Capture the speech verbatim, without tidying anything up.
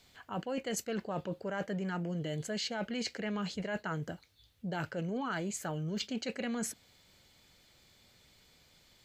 Apoi te speli cu apă curată din abundență și aplici crema hidratantă. Dacă nu ai sau nu știi ce cremă